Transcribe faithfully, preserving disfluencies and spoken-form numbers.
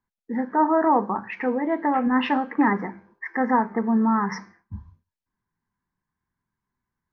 За того роба, що вирятував нашого князя, сказав Тивун Маас.